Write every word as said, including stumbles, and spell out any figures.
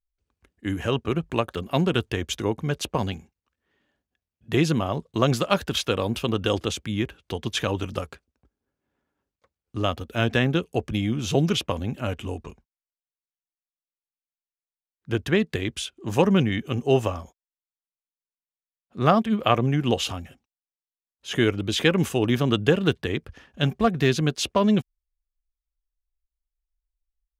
Uw helper plakt een andere tapestrook met spanning. Deze maal langs de achterste rand van de deltaspier tot het schouderdak. Laat het uiteinde opnieuw zonder spanning uitlopen. De twee tapes vormen nu een ovaal. Laat uw arm nu loshangen. Scheur de beschermfolie van de derde tape en plak deze met spanning